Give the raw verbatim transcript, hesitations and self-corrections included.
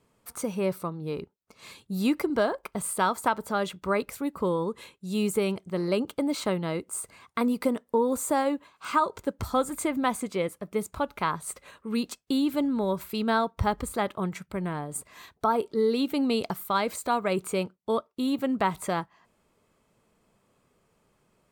to hear from you. You can book a self-sabotage breakthrough call using the link in the show notes, and you can also help the positive messages of this podcast reach even more female purpose-led entrepreneurs by leaving me a five-star rating, or even better,